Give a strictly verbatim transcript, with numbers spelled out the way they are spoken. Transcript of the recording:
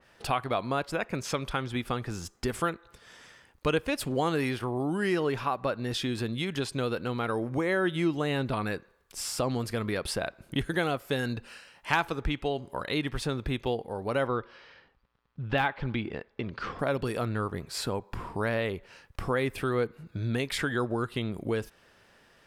talk about much. That can sometimes be fun because it's different. But if it's one of these really hot button issues and you just know that no matter where you land on it, someone's going to be upset. You're going to offend half of the people or eighty percent of the people or whatever. That can be incredibly unnerving. So pray, pray through it. Make sure you're working with